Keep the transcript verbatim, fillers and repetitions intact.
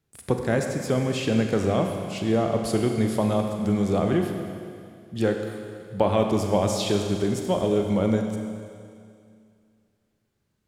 В подкасті цьому ще не казав, що я абсолютний фанат динозаврів, як багато з вас ще з дитинства, але в мене